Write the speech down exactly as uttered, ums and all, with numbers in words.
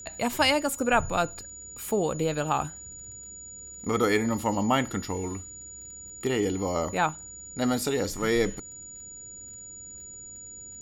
Jag, jag är ganska bra på att få det jag vill ha. Vadå, är det någon form av mind control grej eller vad? Ja. Nej men seriöst, vad är...